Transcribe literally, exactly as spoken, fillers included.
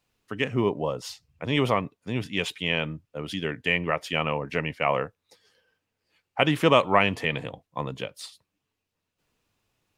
forget who it was. I think it was on, I think it was E S P N. It was either Dan Graziano or Jeremy Fowler. How do you feel about Ryan Tannehill on the Jets?